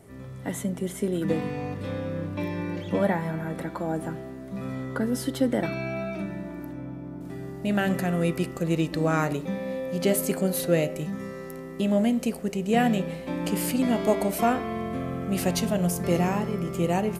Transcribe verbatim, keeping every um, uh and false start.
è sentirsi liberi. Ora è un'altra cosa. Cosa succederà? Mi mancano i piccoli rituali, i gesti consueti, i momenti quotidiani che fino a poco fa mi facevano sperare di tirare il